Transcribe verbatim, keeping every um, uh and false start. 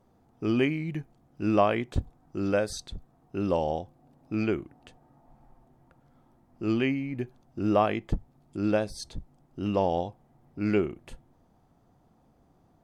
Lead, light, lest, law, loot. Lead, light, lest, law, loot.